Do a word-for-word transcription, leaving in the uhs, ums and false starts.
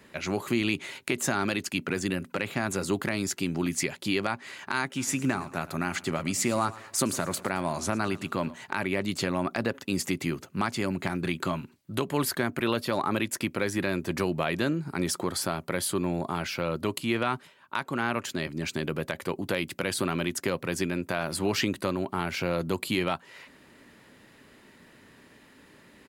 Až vo chvíli, keď sa americký prezident prechádza s ukrajinským v uliciach Kieva a aký signál táto návšteva vysiela, som sa rozprával s analytikom a riaditeľom Adept Institute Matejom Kandríkom. Do Poľska priletel americký prezident Joe Biden a neskôr sa presunul až do Kieva. Ako náročné je v dnešnej dobe takto utajiť presun amerického prezidenta z Washingtonu až do Kieva?